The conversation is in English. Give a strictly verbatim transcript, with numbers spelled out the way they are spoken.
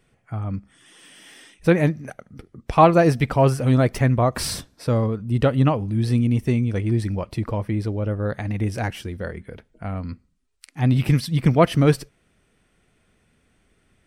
Um, so and part of that is because it's only like ten bucks, so you don't you're not losing anything. You're like you're losing what two coffees or whatever, and it is actually very good. Um, and you can you can watch most.